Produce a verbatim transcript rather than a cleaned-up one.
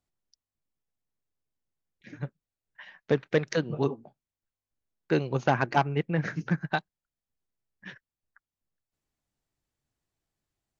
เป็นเป็นกึ่งอุกึ่งอุตสาหกรรมนิดนึง